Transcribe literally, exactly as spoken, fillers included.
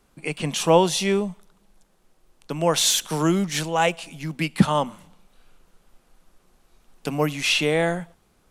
it controls you, the more Scrooge-like you become. The more you share,